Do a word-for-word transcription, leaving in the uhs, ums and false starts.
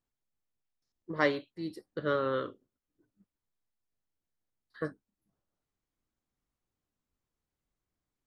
भाई टीच हाँ। हाँ